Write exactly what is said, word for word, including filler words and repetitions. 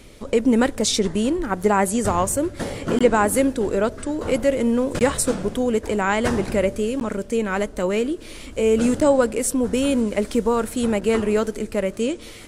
ابن مركز شربين عبد العزيز عاصم اللي بعزيمته وإرادته قدر انه يحصد بطولة العالم للكاراتيه مرتين على التوالي ليتوج اسمه بين الكبار في مجال رياضة الكاراتيه.